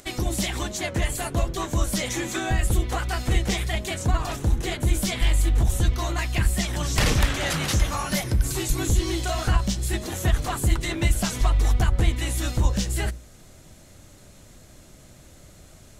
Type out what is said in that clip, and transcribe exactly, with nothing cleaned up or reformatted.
Les concerts au Tchèplès, ça dans tous vos airs. Tu veux un sous patate pépère, t'inquiète pas, un groupe bien viscéral. C'est pour ceux qu'on a carcère, on cherche bien les tirs en l'air. Si je me suis mis dans le rap, c'est pour faire passer des messages, pas pour taper des œufs.